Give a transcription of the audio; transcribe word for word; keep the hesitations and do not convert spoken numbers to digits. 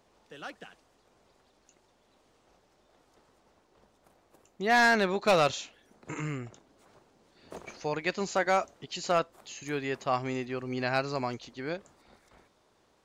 They like that. Yani bu kadar. Forgotten Saga iki saat sürüyor diye tahmin ediyorum, yine her zamanki gibi.